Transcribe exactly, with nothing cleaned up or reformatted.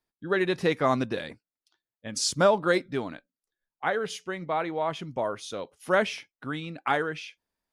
you're ready to take on the day and smell great doing it. Irish Spring Body Wash and Bar Soap. Fresh, green, Irish.